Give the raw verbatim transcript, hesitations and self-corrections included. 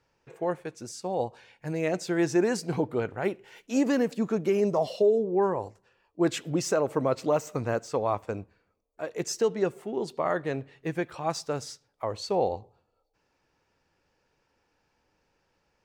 forfeits his soul? And the answer is it is no good, right? Even if you could gain the whole world, which we settle for much less than that so often, uh, it'd still be a fool's bargain if it cost us our soul.